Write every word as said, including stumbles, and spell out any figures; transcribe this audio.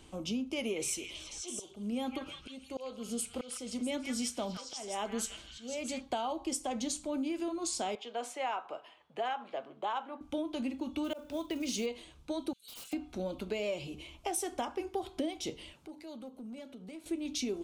de interesse. O documento e todos os procedimentos estão detalhados no edital que está disponível no site da SEAPA, w w w ponto agricultura ponto m g ponto gov ponto b r. Essa etapa é importante porque o documento definitivo